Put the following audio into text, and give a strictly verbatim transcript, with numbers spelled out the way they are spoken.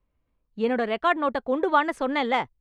என்னோட ரெக்கார்ட் நோட்ட கொண்டு வான்னு சொன்னேன்ல.